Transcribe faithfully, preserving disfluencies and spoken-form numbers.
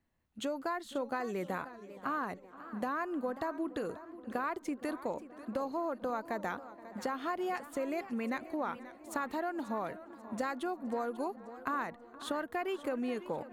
ᱡᱚᱜᱟᱲ ᱥᱚᱜᱟᱲ ᱞᱮᱫᱟ ᱟᱨ ᱫᱟᱱ ᱜᱚᱴᱟᱵᱩᱴᱟᱹ ᱜᱟᱨ ᱪᱤᱛᱟᱹᱨ ᱠᱚ ᱫᱚᱦᱚ ᱚᱴᱚ ᱟᱠᱟᱫᱟ, ᱡᱟᱦᱟᱸ ᱨᱮᱭᱟᱜ ᱥᱮᱞᱮᱫ ᱢᱮᱱᱟᱜ ᱠᱚᱣᱟ ᱥᱟᱫᱷᱟᱨᱚᱱ ᱦᱚᱲ, ᱡᱟᱡᱚᱠ ᱵᱚᱨᱜᱚ ᱟᱨ ᱥᱚᱨᱠᱟᱨᱤ ᱠᱟᱹᱢᱤᱭᱟᱹ ᱠᱚ ᱾